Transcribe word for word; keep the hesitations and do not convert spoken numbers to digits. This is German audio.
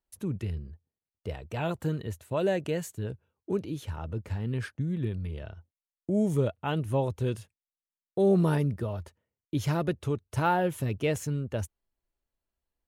du denn? Der Garten ist voller Gäste und ich habe keine Stühle mehr. Uwe antwortet: Oh mein Gott, ich habe total vergessen, dass